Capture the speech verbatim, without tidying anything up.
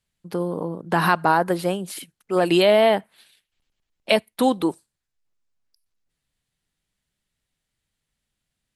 do, da rabada, gente. Aquilo ali é, é tudo.